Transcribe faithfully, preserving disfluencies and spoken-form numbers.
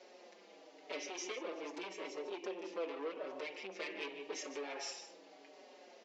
as he said of his days as an intern before the world of banking fell in, is a blast.